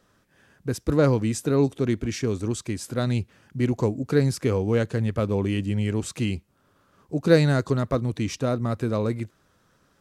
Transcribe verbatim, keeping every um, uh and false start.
Bez prvého výstrelu, ktorý prišiel z ruskej strany, by rukou ukrajinského vojaka nepadol jediný ruský. Ukrajina ako napadnutý štát má teda legit...